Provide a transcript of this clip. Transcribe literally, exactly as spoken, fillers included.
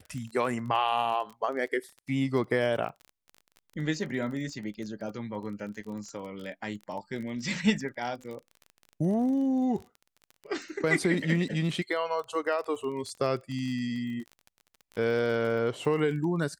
bottiglioni, mamma mia che figo che era. Invece prima mi dicevi che hai giocato un po' con tante console. Ai Pokémon ci hai giocato? Uh, penso gli, gli unici che non ho giocato sono stati eh, Sole e Luna e